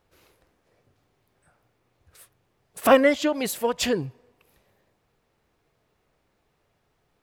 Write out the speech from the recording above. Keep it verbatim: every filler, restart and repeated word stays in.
Financial misfortune.